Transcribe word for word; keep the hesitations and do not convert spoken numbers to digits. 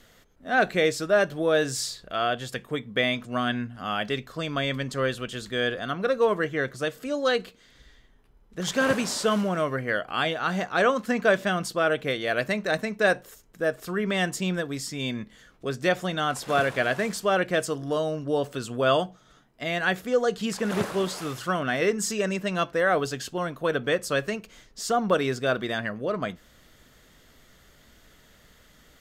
Okay, so that was uh, just a quick bank run. Uh, I did clean my inventories, which is good. And I'm going to go over here because I feel like there's got to be someone over here. I, I I don't think I found Splattercat yet. I think I think that that three-man team that we've seen was definitely not Splattercat. I think Splattercat's a lone wolf as well. And I feel like he's going to be close to the throne. I didn't see anything up there. I was exploring quite a bit. So I think somebody has got to be down here. What am I...